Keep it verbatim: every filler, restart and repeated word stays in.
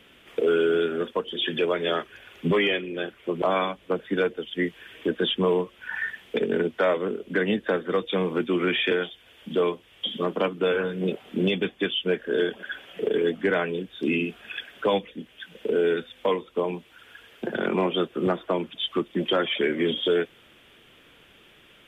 rozpocząć się działania wojenne. A za chwilę też jesteśmy, ta granica z Rosją wydłuży się do naprawdę niebezpiecznych granic i konflikt z Polską może nastąpić w krótkim czasie, więc